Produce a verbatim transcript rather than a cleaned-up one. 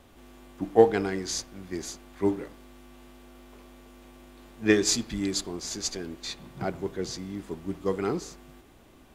to organize this program. The C P A's consistent advocacy for good governance